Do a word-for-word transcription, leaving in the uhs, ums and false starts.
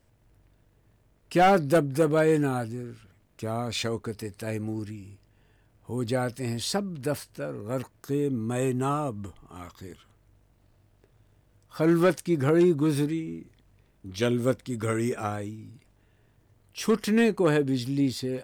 क्या दबदबाए नादिर, क्या शौकत तैमूरी, हो जाते हैं सब दफ्तर गर्क़े मैनाब आखिर। खलवत की घड़ी गुजरी, जलवत की घड़ी आई, छुटने को है बिजली से